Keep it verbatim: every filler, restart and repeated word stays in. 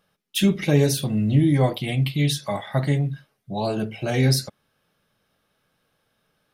Two players from the New York Yankees are hugging while the players